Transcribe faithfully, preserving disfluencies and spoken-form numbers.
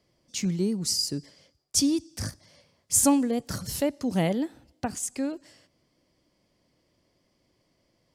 intitulé ou ce titre semble être fait pour elle parce que